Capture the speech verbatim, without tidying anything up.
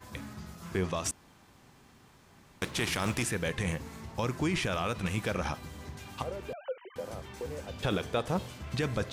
वे वास्तव बच्चे शांति से बैठे हैं और कोई शरारत नहीं कर रहा। हर तरह उन्हें अच्छा लगता था जब बच्चे